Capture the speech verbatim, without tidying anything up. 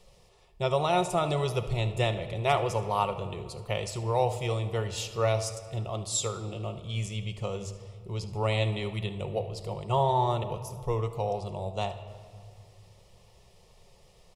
Now, the last time there was the pandemic, and that was a lot of the news, okay? So we're all feeling very stressed and uncertain and uneasy because it was brand new. We didn't know what was going on, what's the protocols and all that.